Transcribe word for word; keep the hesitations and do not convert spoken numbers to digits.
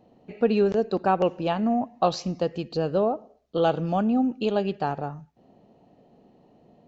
En aquest període tocava el piano, el sintetitzador, l'harmònium i la guitarra.